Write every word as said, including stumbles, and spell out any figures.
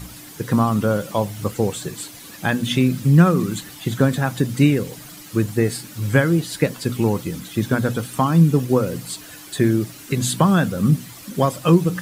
the commander of the forces. And she knows she's going to have to deal with this very skeptical audience. She's going to have to find the words to inspire them whilst overcoming